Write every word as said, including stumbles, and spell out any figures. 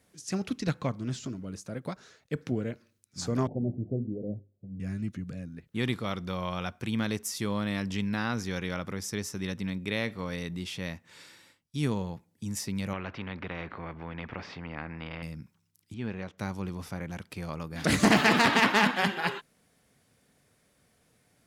siamo tutti d'accordo, nessuno vuole stare qua, eppure sono, come si può dire, gli anni più belli. Io ricordo la prima lezione al ginnasio, arriva la professoressa di latino e greco e dice: io insegnerò latino e greco a voi nei prossimi anni, e io in realtà volevo fare l'archeologa.